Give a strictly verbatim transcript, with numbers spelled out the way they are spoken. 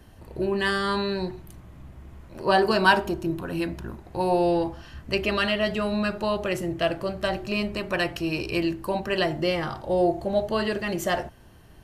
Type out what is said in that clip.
una o algo de marketing, por ejemplo, o de qué manera yo me puedo presentar con tal cliente para que él compre la idea, o cómo puedo yo organizar.